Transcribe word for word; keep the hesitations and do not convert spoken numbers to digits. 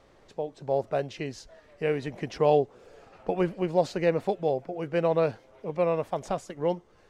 Spoke to both benches. You know, he's in control. But we've we've lost the game of football. But we've been on a we've been on a fantastic run.